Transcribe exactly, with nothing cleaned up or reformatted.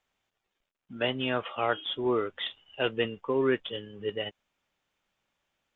Many of Hart's works have been co-written with Anderson.